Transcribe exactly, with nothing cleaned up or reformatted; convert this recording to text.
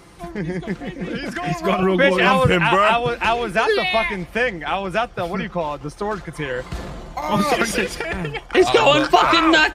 He's going, He's going real Bitch, I was, him, I, I, was, I was at the fucking thing. I was at the, what do you call it? The storage container. Oh, oh, He's going oh, fucking nuts.